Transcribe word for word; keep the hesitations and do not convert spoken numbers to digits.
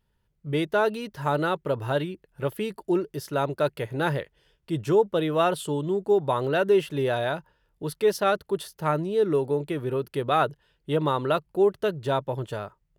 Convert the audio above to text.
बेतागी थाना प्रभारी रफ़ीक उल इस्लाम का कहना है, कि जो परिवार सोनू को बांग्लादेश ले आया, उसके साथ कुछ स्थानीय लोगों के विरोध के बाद, यह मामला कोर्ट तक जा पहुँचा.